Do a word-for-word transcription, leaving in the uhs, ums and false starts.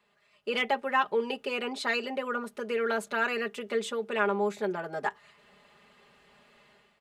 ഇരട്ടപ്പുഴ ഉണ്ണിക്കേരൻ ശൈലന്റെ ഉടമസ്ഥതയിലുള്ള star electrical ഷോപ്പിലാണ് മോഷണം നടന്നത്.